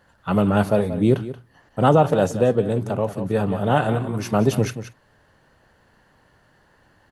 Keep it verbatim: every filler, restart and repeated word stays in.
عمل معايا فرق كبير. فانا عايز اعرف الاسباب اللي انت رافض بيها الم... انا انا مش ما عنديش مشكله.